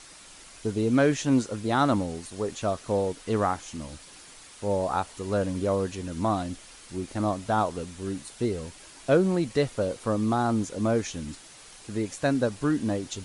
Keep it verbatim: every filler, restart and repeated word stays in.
to the emotions of the animals, which are called irrational. For after learning the origin of mind, we cannot doubt that brutes feel, only differ from man's emotions, to the extent that brute nature